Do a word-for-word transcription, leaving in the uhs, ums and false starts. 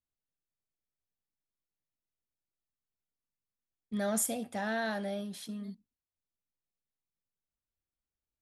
Não aceitar, né? Enfim.